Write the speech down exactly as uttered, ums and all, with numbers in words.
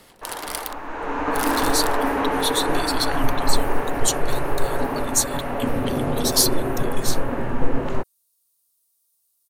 Jesse tomó sus inicios en la actuación como su mente al amanecer en películas accidentales.